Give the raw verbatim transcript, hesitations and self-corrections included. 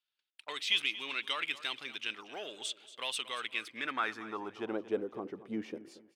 Or excuse me, we want to guard against downplaying the gender roles, but also guard against minimizing the legitimate gender contributions.